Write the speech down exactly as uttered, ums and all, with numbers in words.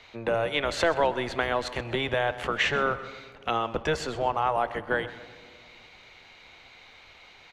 And, uh, you know, several of these males can be that for sure, um, but this is one I like a great